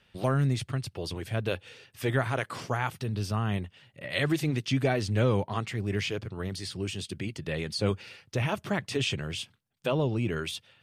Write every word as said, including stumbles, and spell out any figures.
learn these principles, and we've had to figure out how to craft and design everything that you guys know EntreLeadership and Ramsey Solutions to be today. And so to have practitioners, fellow leaders,